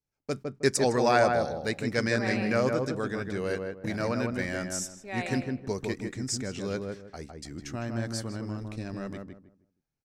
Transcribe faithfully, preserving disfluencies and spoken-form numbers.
But, but it's, it's all reliable. reliable. They can they come in, they know, know that we're going to do it. it. We know in advance. Yeah, you yeah, can yeah. book it, you can schedule it. I do Trimex when I'm on camera.